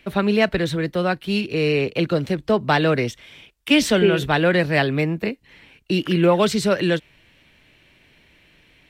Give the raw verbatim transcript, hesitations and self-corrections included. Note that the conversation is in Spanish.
Familia, pero sobre todo aquí eh, el concepto valores. ¿Qué son sí. los valores realmente? Y, y luego si son los